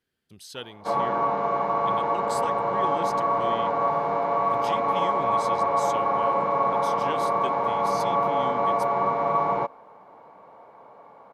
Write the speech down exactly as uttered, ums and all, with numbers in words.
some settings here, and it looks like realistically the G P U in this isn't so bad. It's just that the C P U gets